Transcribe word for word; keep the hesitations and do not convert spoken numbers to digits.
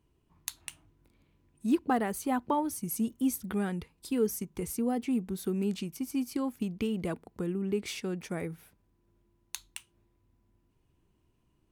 Yípadà sí apá òsì sí East Grand kí o sì tẹ̀síwájú ibùsọ̀ méjì títí tí ó fi dé ìdàpọ̀ pẹ̀lú Lakeshore Drive.